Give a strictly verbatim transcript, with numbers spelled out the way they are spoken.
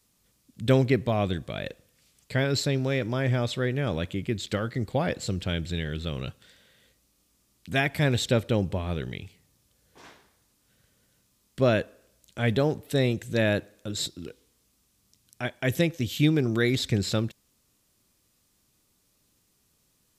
don't get bothered by it. Kind of the same way at my house right now. Like, it gets dark and quiet sometimes in Arizona. That kind of stuff don't bother me. But I don't think that... I, I think the human race can sometimes...